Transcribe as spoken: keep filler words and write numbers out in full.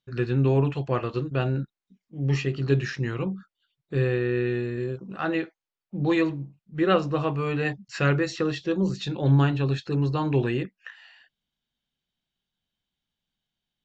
dedin, doğru toparladın. Ben bu şekilde düşünüyorum. Ee, hani bu yıl biraz daha böyle serbest çalıştığımız için, online çalıştığımızdan dolayı